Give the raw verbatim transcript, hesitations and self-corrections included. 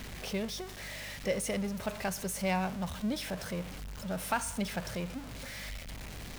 Kirchen. Der ist ja in diesem Podcast bisher noch nicht vertreten oder fast nicht vertreten.